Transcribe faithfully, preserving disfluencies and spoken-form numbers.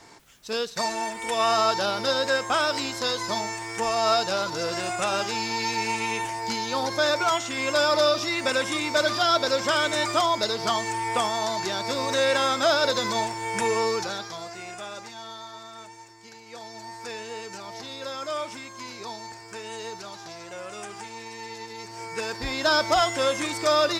Ce sont trois dames de Paris, ce sont trois dames de Paris qui ont fait blanchir leur logis. Belle J, belle Jean, belle Jeanne et tant belle Jean, tant bien tourné la mode de mon moulin quand il va bien. Qui ont fait blanchir leur logis, qui ont fait blanchir leur logis. Depuis la porte jusqu'au lit.